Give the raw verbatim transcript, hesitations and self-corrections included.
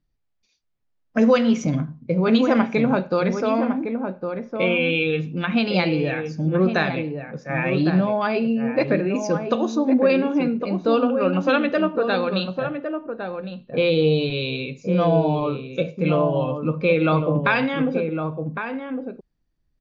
Es buenísima, es Es buenísima, es que los buenísima, es actores buenísima, es que son los actores son eh, una genialidad, eh, son una brutales. O genialidad, sea, son ahí no brutales. O hay sea, ahí no desperdicio, todos hay son buenos desperdicio, en, en todos todos son los roles, no buenos en, solamente los en todos los roles, no protagonistas, solamente los protagonistas, eh, sino eh, este, los, sino los que los este, los, acompañan, los los que los acompañan, los